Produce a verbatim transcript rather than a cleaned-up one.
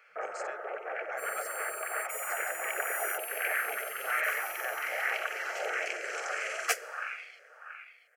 posted. I know there's a lot of work to do. And Nicki Minaj is not happy.